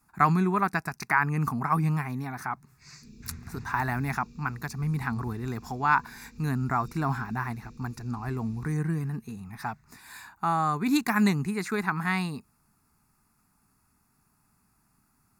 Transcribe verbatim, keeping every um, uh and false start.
เราไม่รู้ว่าเราจะจัดการเงินของเรายังไงเนี่ยแหละครับสุดท้ายแล้วเนี่ยครับมันก็จะไม่มีทางรวยได้เลยเพราะว่าเงินเราที่เราหาได้นะครับมันจะน้อยลงเรื่อยๆนั่นเองนะครับวิธีการหนึ่งที่จะช่วยทำให้